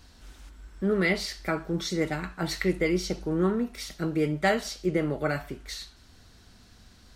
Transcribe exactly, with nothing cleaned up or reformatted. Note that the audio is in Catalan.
Només cal considerar els criteris econòmics, ambientals i demogràfics.